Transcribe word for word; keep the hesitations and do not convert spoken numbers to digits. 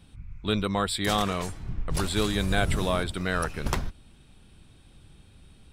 Linda Marciano, a Brazilian naturalized American.